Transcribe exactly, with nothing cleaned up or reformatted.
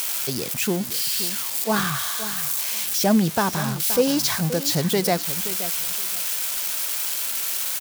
的演出，哇，小米爸爸非常的沉醉在